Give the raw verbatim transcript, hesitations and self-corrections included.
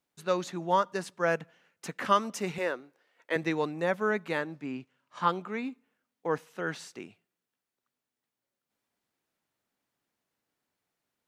those who want this bread to come to him, and they will never again be hungry or thirsty.